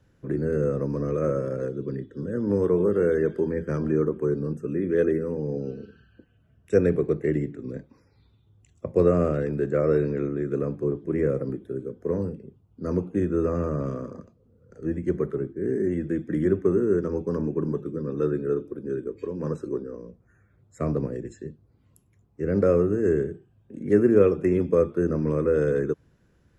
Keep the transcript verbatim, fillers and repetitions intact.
அப்படின்னு ரொம்ப நாளாக இது பண்ணிகிட்டு இருந்தேன். மோரோவர் எப்போவுமே ஃபேமிலியோடு போயிடணும்னு சொல்லி வேலையும் சென்னை பக்கம் தேடிக்கிட்டு இருந்தேன். அப்போ தான் இந்த ஜாதகங்கள் இதெல்லாம் பு புரிய ஆரம்பித்ததுக்கப்புறம் நமக்கு இதுதான் விதிக்கப்பட்டிருக்கு, இது இப்படி இருப்பது நமக்கும் நம்ம குடும்பத்துக்கும் நல்லதுங்கிறது புரிஞ்சதுக்கப்புறம் மனசு கொஞ்சம் சாந்தமாயிருச்சு. இரண்டாவது, எதிர்காலத்தையும் பார்த்து நம்மளால் இதை